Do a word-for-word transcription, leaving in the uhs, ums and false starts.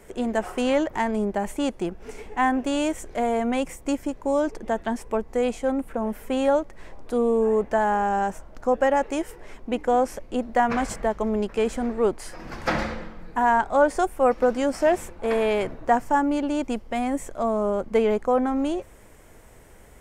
in the field and in the city, and this uh, makes difficult the transportation from field to the cooperative because it damages the communication routes. Uh, also for producers, uh, the family depends on their economy